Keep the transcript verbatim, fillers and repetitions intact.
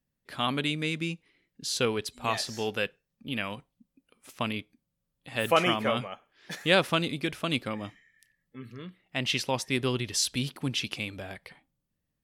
comedy, maybe. So it's possible yes. that, you know, funny head funny trauma. Coma. Yeah, funny, good funny coma. Mm-hmm. And she's lost the ability to speak when she came back.